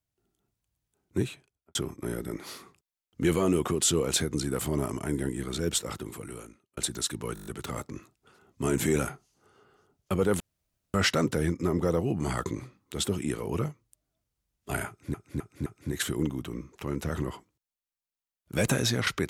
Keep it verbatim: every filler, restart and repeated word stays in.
Nicht? So, naja, dann. Mir war nur kurz so, als hätten Sie da vorne am Eingang Ihre Selbstachtung verloren, als Sie das Gebäude betraten. Mein Fehler. Aber der stand da hinten am Garderobenhaken. Das ist doch Ihre, oder? Naja, na, na, na, nix für ungut und tollen Tag noch. Wetter ist ja spitze.